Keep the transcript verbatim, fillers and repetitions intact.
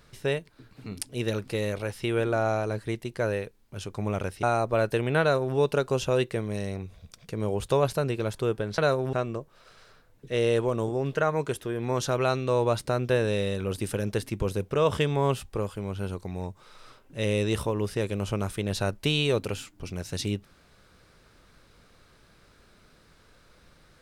dice y del que recibe la, la crítica de eso, cómo la recibe. Ah, para terminar, hubo otra cosa hoy que me, que me gustó bastante y que la estuve pensando. Eh, bueno, hubo un tramo que estuvimos hablando bastante de los diferentes tipos de prójimos, prójimos eso, como eh, dijo Lucía, que no son afines a ti, otros pues necesitan